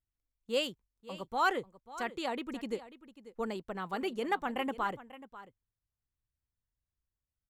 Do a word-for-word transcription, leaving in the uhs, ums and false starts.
ஏய், அங்க பாரு, சட்டி அடி பிடிக்குது. உன்னை இப்ப நான் வந்து என்ன பண்றேன்னு பாரு.